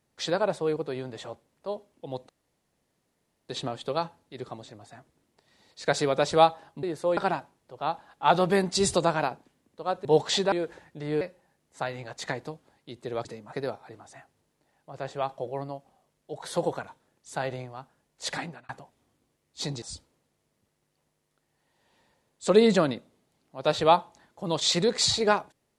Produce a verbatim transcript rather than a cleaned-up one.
櫛だからそういうことを言うんでしょと思ってしまう人がいるかもしれません。しかし私はそういうだからとかアドベンチストだからとかって牧師だという理由で再臨が近いと言っているわけではありません。私は心の奥底から再臨は近いんだなと信じます。それ以上に私はこの印が